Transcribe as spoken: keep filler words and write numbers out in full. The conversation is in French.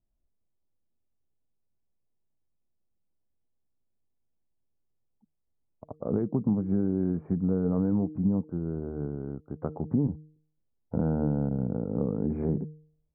Ah bah écoute, moi je suis de la, la même opinion que, que ta copine. Euh, j'ai